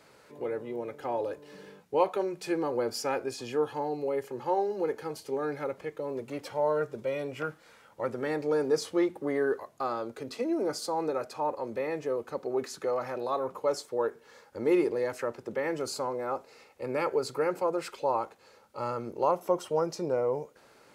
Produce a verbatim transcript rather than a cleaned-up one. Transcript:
whatever you want to call it. Welcome to my website. This is your home away from home when it comes to learning how to pick on the guitar, the banjo, or the mandolin. This week we're um, continuing a song that I taught on banjo a couple weeks ago. I had a lot of requests for it immediately after I put the banjo song out, and that was Grandfather's Clock. Um, a lot of folks wanted to know